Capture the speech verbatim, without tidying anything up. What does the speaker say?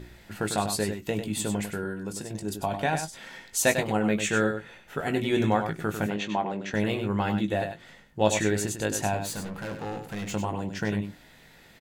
First off, say thank you so much for listening to this podcast. Second, I want to make sure for any of you in the market for financial modeling training, remind you that Wall Street Oasis does have some incredible financial modeling training